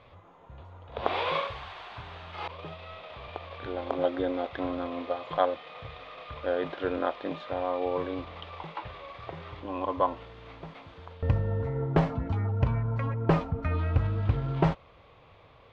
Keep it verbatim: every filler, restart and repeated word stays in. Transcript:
Ilang lagyan natin ng bakal, kaya i-drill natin sa walling ng abang.